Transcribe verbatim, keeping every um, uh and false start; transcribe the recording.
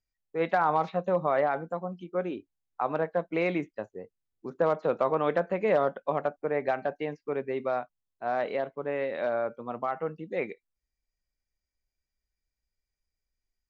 তো এটা আমার সাথেও হয়। আমি তখন কি করি, আমার একটা প্লে লিস্ট আছে, বুঝতে পারছো, তখন ওইটা থেকে হট- হঠাৎ করে গানটা চেঞ্জ করে দেই, বা এরপরে তোমার বাটন টিপে